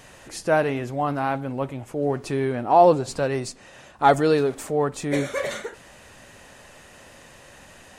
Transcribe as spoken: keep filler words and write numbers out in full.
Study is one that I've been looking forward to, and all of the studies I've really looked forward to.